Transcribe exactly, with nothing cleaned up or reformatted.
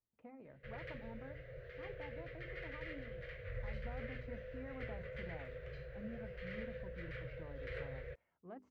Carrier. Welcome, Amber. Hi, Bevel. Thank you for having me. I love that you're here with us today, and you have a beautiful, beautiful story to tell us. Let's